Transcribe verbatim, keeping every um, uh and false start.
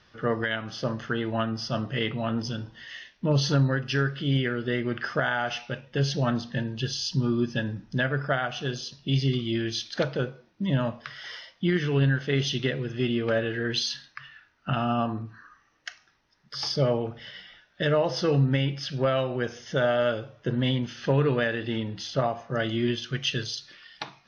programs, some free ones, some paid ones, and most of them were jerky or they would crash, but this one's been just smooth and never crashes, easy to use. It's got the, you know, usual interface you get with video editors. Um, so it also mates well with uh, the main photo editing software I use, which is